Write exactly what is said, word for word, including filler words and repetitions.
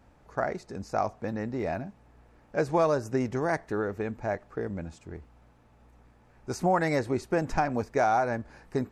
Christ in South Bend, Indiana, as well as the director of Impact Prayer Ministry. This morning, as we spend time with God, I'm con-